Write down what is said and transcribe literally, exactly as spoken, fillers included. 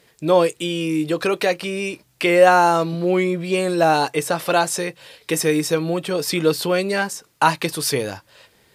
No, y yo creo que aquí queda muy bien la, esa frase que se dice mucho: si lo sueñas, haz que suceda.